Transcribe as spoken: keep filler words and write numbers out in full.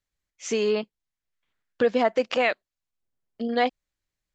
Sí, pero fíjate que no es.